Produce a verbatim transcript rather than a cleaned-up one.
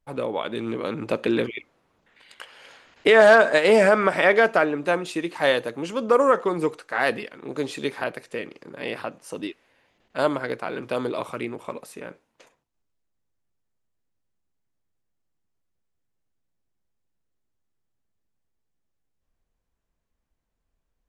واحدة وبعدين نبقى ننتقل لغيره. ايه ه- ايه اهم حاجة اتعلمتها من شريك حياتك؟ مش بالضرورة تكون زوجتك، عادي يعني، ممكن شريك حياتك تاني يعني، اي حد صديق. اهم حاجة اتعلمتها من الاخرين وخلاص يعني.